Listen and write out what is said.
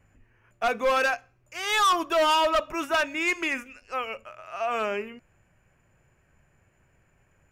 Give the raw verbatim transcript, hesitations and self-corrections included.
Agora eu dou aula pros animes. Ai.